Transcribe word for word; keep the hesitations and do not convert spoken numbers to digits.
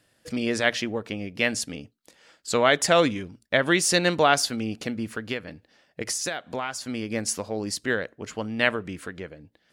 me is actually working against me. So I tell you, every sin and blasphemy can be forgiven, except blasphemy against the Holy Spirit, which will never be forgiven.